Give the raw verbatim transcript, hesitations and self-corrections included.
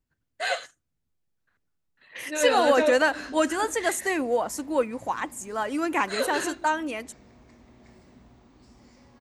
这个就有的就我觉得，我觉得这个是对我是过于滑稽了，因为感觉像是当年